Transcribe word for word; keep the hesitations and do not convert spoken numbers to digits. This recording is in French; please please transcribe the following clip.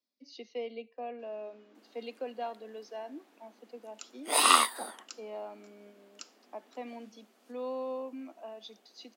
J'ai fait l'école, euh, j'ai fait l'école d'art de Lausanne en photographie. Et euh, après mon diplôme, euh, j'ai tout de suite